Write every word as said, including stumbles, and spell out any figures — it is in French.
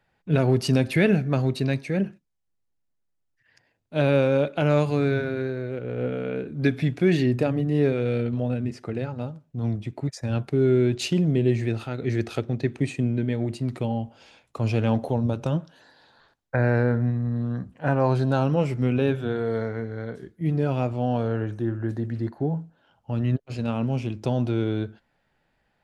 La routine actuelle, ma routine actuelle. Euh, alors, euh, depuis peu, j'ai terminé euh, mon année scolaire là, donc du coup, c'est un peu chill, mais là, je vais te, ra- je vais te raconter plus une de mes routines quand, quand j'allais en cours le matin. Euh, alors, généralement, je me lève euh, une heure avant euh, le, dé- le début des cours. En une heure, généralement, j'ai le temps